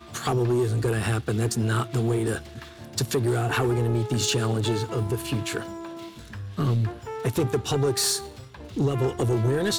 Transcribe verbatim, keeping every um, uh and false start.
probably isn't going to happen. That's not the way to, to figure out how we're going to meet these challenges of the future. Um, I think the public's level of awareness